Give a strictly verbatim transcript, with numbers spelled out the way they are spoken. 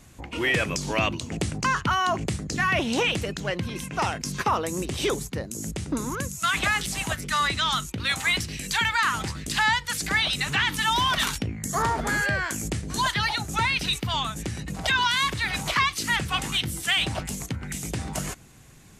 We have a problem. Uh-oh! I hate it when he starts calling me Houston. Hmm? I can't see what's going on, Blueprint. Turn around! Turn the screen! That's an order! Oh, what are you waiting for? Go after him! Catch him, for Pete's sake!